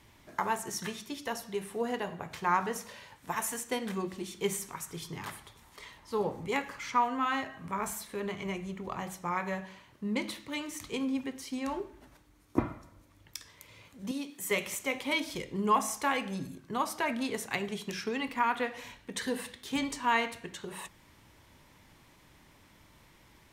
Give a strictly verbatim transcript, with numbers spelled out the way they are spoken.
Aber es ist wichtig, dass du dir vorher darüber klar bist, was es denn wirklich ist, was dich nervt. So, wir schauen mal, was für eine Energie du als Waage mitbringst in die Beziehung. Die sechs der Kelche, Nostalgie. Nostalgie ist eigentlich eine schöne Karte, betrifft Kindheit, betrifft